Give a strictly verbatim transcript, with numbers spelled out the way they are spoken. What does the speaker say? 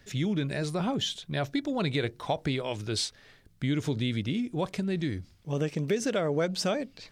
Fielden as the host. Now, if people want to get a copy of this beautiful D V D, what can they do? Well, they can visit our website,